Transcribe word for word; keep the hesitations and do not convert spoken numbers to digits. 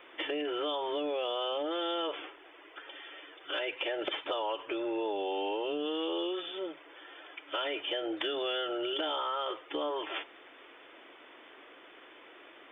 Tis on the earth I can start wars. I can do a lot of